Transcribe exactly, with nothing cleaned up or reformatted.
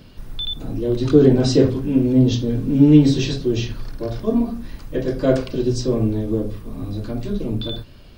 для аудитории на всех нынешних, ныне существующих платформах. Это как традиционный веб за компьютером, так